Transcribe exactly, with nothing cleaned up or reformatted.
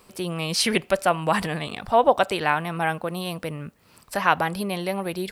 จริงในชีวิตประจำวันอะไรเงี้ยเพราะว่าปกติแล้วเนี่ยมารังโกนี่เองเป็นสถาบันที่เน้นเรื่อง ready